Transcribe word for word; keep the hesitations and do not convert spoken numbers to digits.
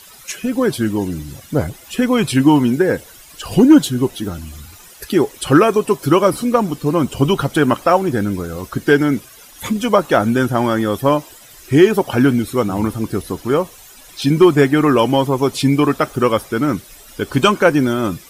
최고의 즐거움입니다. 네. 최고의 즐거움인데 전혀 즐겁지가 않아요. 특히 전라도 쪽 들어간 순간부터는 저도 갑자기 막 다운이 되는 거예요. 그때는 삼 주밖에 안 된 상황이어서 계속 관련 뉴스가 나오는 상태였었고요. 진도 대교를 넘어서서 진도를 딱 들어갔을 때는 그 전까지는